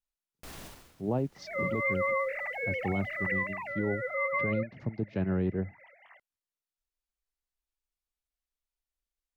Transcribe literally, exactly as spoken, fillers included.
Lights flickered as the last remaining fuel drained from the generator.